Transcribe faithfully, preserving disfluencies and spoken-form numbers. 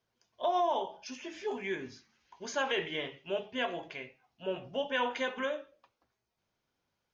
Oh, je suis furieuse. Vous savez bien, mon perroquet, mon beau perroquet bleu.